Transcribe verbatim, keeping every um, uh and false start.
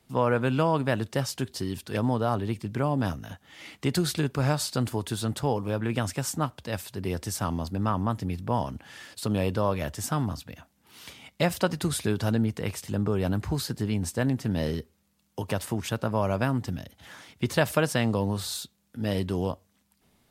var överlag väldigt destruktivt och jag mådde aldrig riktigt bra med henne. Det tog slut på hösten tjugohundratolv och jag blev ganska snabbt efter det tillsammans med mamman till mitt barn som jag idag är tillsammans med. Efter att det tog slut hade mitt ex till en början en positiv inställning till mig och att fortsätta vara vän till mig. Vi träffades en gång hos mig då